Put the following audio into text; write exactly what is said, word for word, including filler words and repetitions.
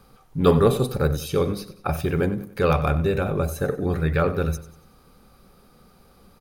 Nombroses tradicions afirmen que la bandera va ser un regal de l'estat.